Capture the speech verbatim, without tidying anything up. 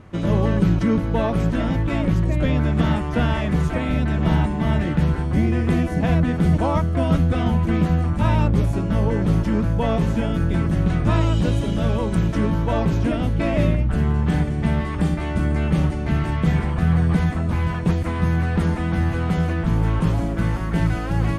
Jukebox junkie, spending my time, spending my money, eating is happy to park on country. I just a know jukebox junkie, I just a know jukebox junkie.